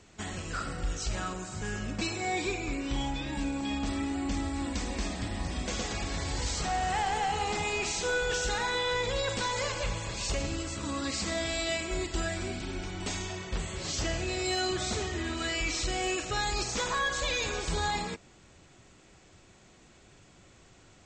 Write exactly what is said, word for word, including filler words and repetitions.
奈何桥分别一幕，谁是谁非，谁错谁对，谁又是为谁犯下情罪。